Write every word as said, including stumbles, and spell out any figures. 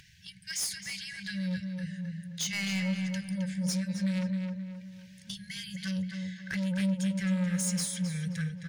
In questo periodo c'è molta confusione in merito all'identità sessuata.